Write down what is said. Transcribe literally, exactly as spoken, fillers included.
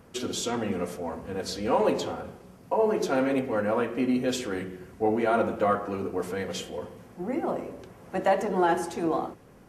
to the summer uniform, and it's the only time, only time anywhere in L A P D history where we out of the dark blue that we're famous for. Really? But that didn't last too long.